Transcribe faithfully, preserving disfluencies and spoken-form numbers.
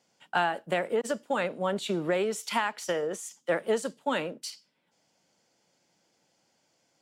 Uh, there is a point, once you raise taxes, there is a point